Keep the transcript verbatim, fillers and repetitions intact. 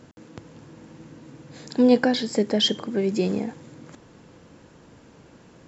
мне кажется это ошибка поведения